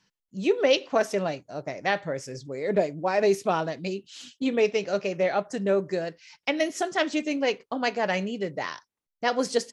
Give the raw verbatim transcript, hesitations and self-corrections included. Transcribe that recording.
you may question like, okay, that person is weird. Like, why are they smiling at me? You may think, okay, they're up to no good. And then sometimes you think like, oh my God, I needed that. That was just